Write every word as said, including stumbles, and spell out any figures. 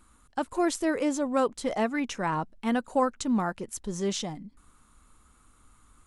Of course, there is a rope to every trap and a cork to mark its position.